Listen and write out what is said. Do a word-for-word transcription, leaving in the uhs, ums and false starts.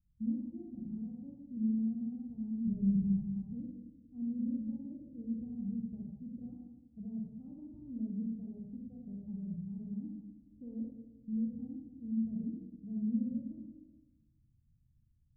मुख्य धाराको सिनेमामा काम गर्नुका साथै अनिरुद्धले एउटा वृत्तचित्र र छवटा लघु चलचित्रको अवधारणा, सोच, लेखन, एङ्करिङ र निर्देशन